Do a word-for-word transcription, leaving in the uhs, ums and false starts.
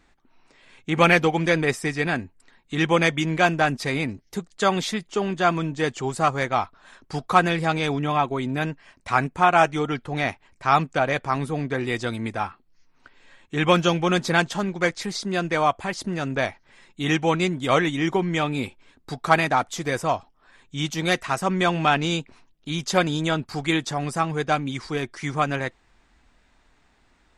이번에 녹음된 메시지는 일본의 민간단체인 특정 실종자 문제 조사회가 북한을 향해 운영하고 있는 단파 라디오를 통해 다음 달에 방송될 예정입니다. 일본 정부는 지난 천구백칠십 년대와 팔십 년대 일본인 열일곱 명이 북한에 납치돼서 이 중에 다섯 명만이 이천이 년 북일 정상회담 이후에 귀환을 했고